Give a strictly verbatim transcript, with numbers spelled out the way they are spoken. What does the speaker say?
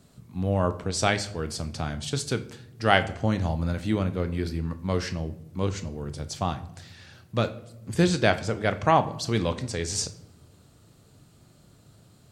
more precise words sometimes, just to drive the point home. And then if you want to go and use the emotional emotional words, that's fine. But if there's a deficit, we've got a problem. So we look and say, is this